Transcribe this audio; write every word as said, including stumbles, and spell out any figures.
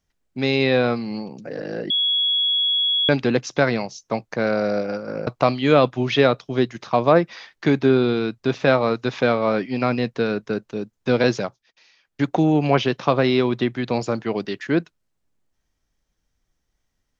mais euh, euh, même de l'expérience. Donc, euh, tu as mieux à bouger, à trouver du travail que de, de faire, de faire une année de, de, de, de réserve. Du coup, moi, j'ai travaillé au début dans un bureau d'études.